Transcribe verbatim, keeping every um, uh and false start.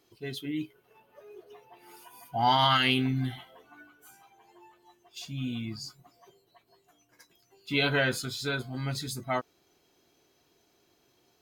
Okay, sweetie. Fine. Jeez. Gee, okay, so she says, we'll misuse the power.